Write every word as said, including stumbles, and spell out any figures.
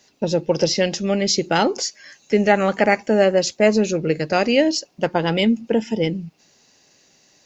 Les aportacions municipals tindran el caràcter de despeses obligatòries de pagament preferent.